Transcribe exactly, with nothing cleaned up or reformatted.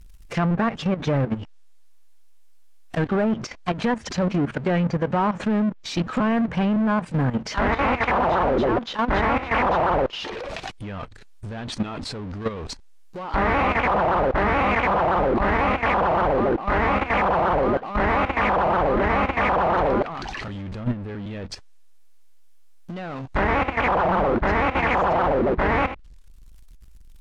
Come back here, Joey. Oh great, I just told you for going to the bathroom. She cried in pain last night. Yuck, that's not so gross. Are you done in there yet? No.